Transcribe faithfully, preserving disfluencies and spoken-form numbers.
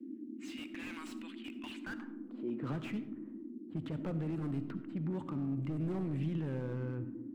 c'est quand même un sport qui est hors stade, qui est gratuit, qui est capable d'aller dans des tout petits bourgs comme d'énormes villes euh,